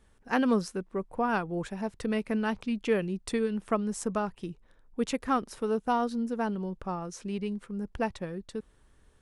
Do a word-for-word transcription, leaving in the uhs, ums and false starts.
Animals that require water have to make a nightly journey to and from the Sabaki, which accounts for the thousands of animal paths leading from the plateau to